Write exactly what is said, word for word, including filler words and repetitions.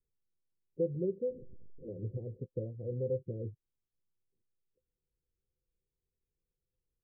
طب ميكر؟ لا مش عارف الصراحة، أول مرة أسمع.